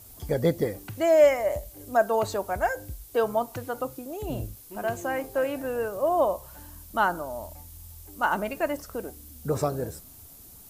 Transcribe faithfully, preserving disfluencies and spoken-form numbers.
が出て、で、まあ、どうしようかなって思ってた時に、うん、パラサイトイブを、まああのまあ、アメリカで作る、ロサンゼルス